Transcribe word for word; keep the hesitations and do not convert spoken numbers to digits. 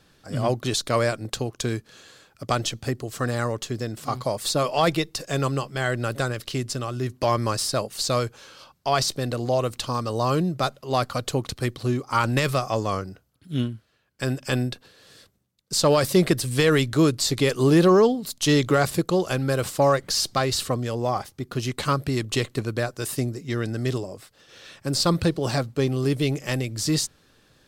Mm-hmm. I'll just go out and talk to a bunch of people for an hour or two, then fuck mm. off. So I get, to, and I'm not married and I don't have kids and I live by myself. So I spend a lot of time alone, but like I talk to people who are never alone. Mm. And and so I think it's very good to get literal, geographical and metaphoric space from your life, because you can't be objective about the thing that you're in the middle of. And some people have been living and exist